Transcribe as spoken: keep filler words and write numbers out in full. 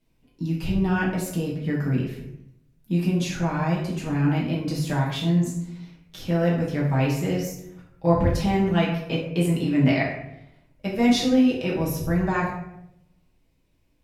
You cannot escape your grief. You can try to drown it in distractions, kill it with your vices, or pretend like it isn't even there. Eventually, it will spring back